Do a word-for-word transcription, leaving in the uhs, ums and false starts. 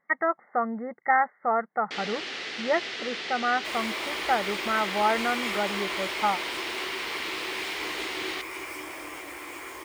नाटक सङ्गीतका शर्तहरू यस पृष्ठमा संक्षिप्त रूपमा वर्णन गरिएको छ।